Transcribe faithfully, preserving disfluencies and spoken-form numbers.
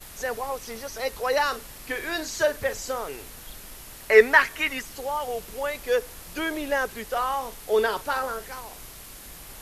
Wow, c'est juste incroyable qu'une seule personne ait marqué l'histoire au point que deux mille ans plus tard, on en parle encore.